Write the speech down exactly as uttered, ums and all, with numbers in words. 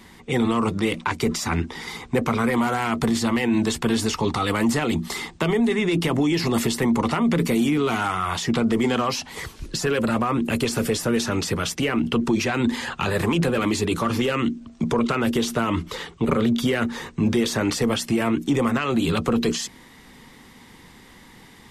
en honor d'aquest sant. Ne parlarem ara precisament després d'escoltar l'Evangeli. També hem de dir que avui és una festa important perquè ahir la ciutat de Vinaròs celebrava aquesta festa de Sant Sebastià, tot pujant a l'ermita de la Misericòrdia, portant aquesta relíquia de Sant Sebastià i demanant-li la protecció